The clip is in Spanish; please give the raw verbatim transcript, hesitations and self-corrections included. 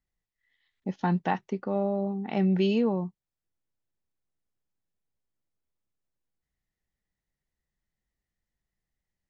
Es fantástico en vivo.